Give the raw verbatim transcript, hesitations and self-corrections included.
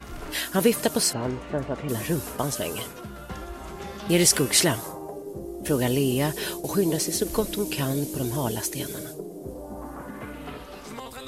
Han viftar på svansen så att hela rumpan svänger. Är det skogslam? Frågar Lea och skyndar sig så gott hon kan på de hala stenarna.